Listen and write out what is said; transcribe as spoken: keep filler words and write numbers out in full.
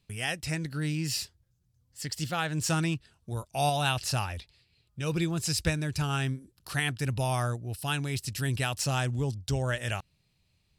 We had ten degrees, sixty-five and sunny. We're all outside. Nobody wants to spend their time cramped in a bar. We'll find ways to drink outside. We'll Dora it up.